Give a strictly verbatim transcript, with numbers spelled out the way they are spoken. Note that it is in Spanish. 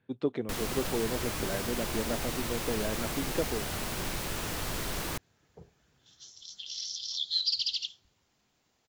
Fruto que nosotros podemos extraer de la tierra fácilmente allá en la finca, pues